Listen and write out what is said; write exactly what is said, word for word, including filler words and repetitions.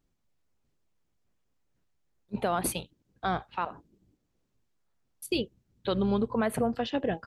Então, assim, ah, fala. Sim, todo mundo começa como faixa branca.